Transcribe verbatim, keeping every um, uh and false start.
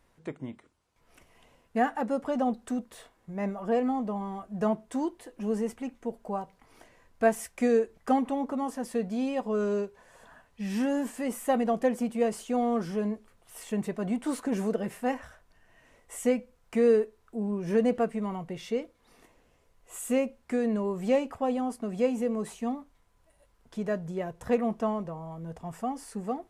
technique. Bien, à peu près dans toutes, même réellement dans, dans toutes, je vous explique pourquoi. Parce que quand on commence à se dire euh, « je fais ça, mais dans telle situation, je, je ne fais pas du tout ce que je voudrais faire », c'est que, ou je n'ai pas pu m'en empêcher, c'est que nos vieilles croyances, nos vieilles émotions, qui datent d'il y a très longtemps dans notre enfance, souvent,